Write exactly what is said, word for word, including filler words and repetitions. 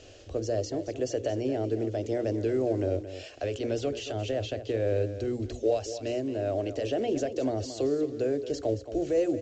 improvisation. Fait que là, cette année, en deux mille vingt et un vingt-deux, on a, avec les mesures qui changeaient à chaque euh, deux ou trois semaines, euh, on n'était jamais exactement sûr de qu'est-ce qu'on pouvait ou